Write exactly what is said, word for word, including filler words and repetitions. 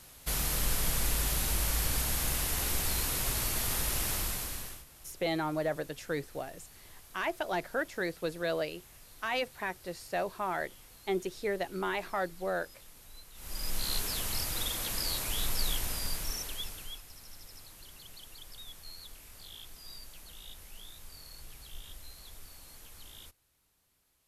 spin on whatever the truth was. I felt like her truth was really, I have practiced so hard, and to hear that my hard work